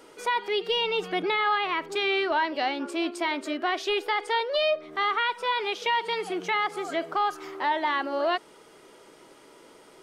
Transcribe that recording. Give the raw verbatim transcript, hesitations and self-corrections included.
Had three guineas, but now I have two. I'm going to town to buy shoes that are new. A hat and a shirt and some trousers, of course. A lamb or a